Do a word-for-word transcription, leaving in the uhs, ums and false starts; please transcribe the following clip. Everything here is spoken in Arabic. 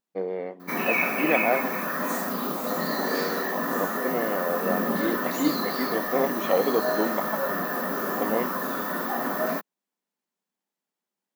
آمم، قضّينا معاهم وربنا يعني إيه، أكيد، أكيد ربنا مش هيرضى بظُلم حد، تمام؟